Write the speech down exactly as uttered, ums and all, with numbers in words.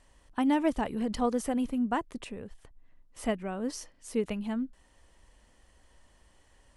"I never thought you had told us anything but the truth," said Rose, soothing him.